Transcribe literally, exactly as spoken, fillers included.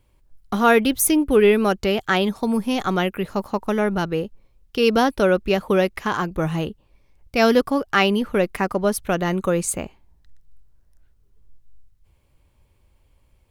হৰদীপ সিং পুৰীৰ মতে আইনসমূহে আমাৰ কৃষকসকলৰ বাবে কেইবা তৰপীয়া সুৰক্ষা আগবঢ়াই তেওঁলোকক আইনী সুৰক্ষাকৱচ প্ৰদান কৰিছে।